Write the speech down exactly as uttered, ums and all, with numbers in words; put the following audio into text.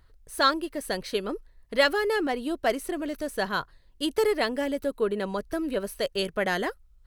సాంఘిక సంక్షేమం, రవాణా మరియు పరిశ్రమలతో సహా ఇతర రంగాలతో కూడిన మొత్తం వ్యవస్థ ఏర్పడాలా?